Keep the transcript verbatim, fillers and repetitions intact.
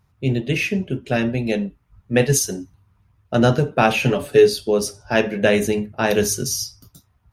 In addition to climbing and medicine, another passion of his was hybridizing irises.